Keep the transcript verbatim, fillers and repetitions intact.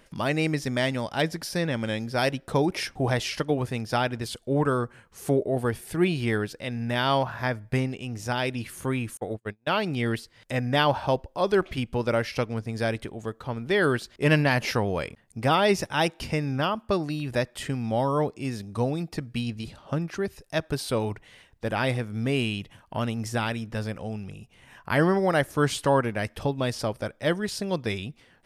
My name is Emmanuel Isaacson. I'm an anxiety coach who has struggled with anxiety disorder for over three years and now have been anxiety free for over nine years and now help other people that are struggling with anxiety to overcome theirs in a natural way. Guys, I cannot believe that tomorrow is going to be the hundredth episode that I have made on Anxiety Doesn't Own Me. I remember when I first started, I told myself that every single day